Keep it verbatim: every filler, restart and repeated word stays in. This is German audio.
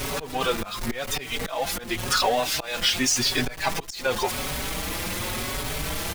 Gruppe wurde nach mehrtägigen aufwendigen Trauerfeiern schließlich in der Kapuzinergruppe